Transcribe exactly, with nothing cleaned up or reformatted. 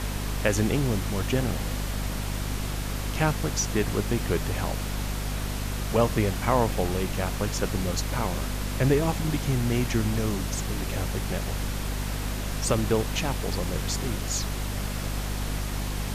as in England more generally. Catholics did what they could to help. Wealthy and powerful lay Catholics had the most power, and they often became major nodes in the Catholic network. Some built chapels on their estates.